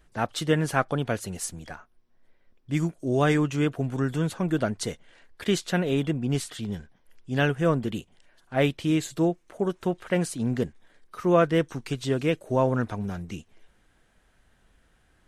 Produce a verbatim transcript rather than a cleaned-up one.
납치되는 사건이 발생했습니다. 미국 오하이오주에 본부를 둔 선교단체 크리스찬 에이드 미니스트리는 이날 회원들이 아이티의 수도 포르토 프랭스 인근 크루아데 부케 지역의 고아원을 방문한 뒤